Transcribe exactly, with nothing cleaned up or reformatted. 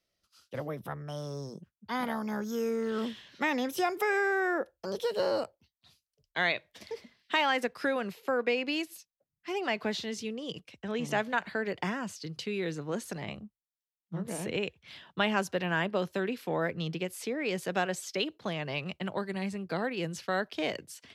Get away from me. I don't know you. My name's Yanfu. And you kick it. All right. Hi, Eliza Crew and fur babies. I think my question is unique. At least mm-hmm. I've not heard it asked in two years of listening. Let's okay. see. My husband and I, both thirty-four, need to get serious about estate planning and organizing guardians for our kids.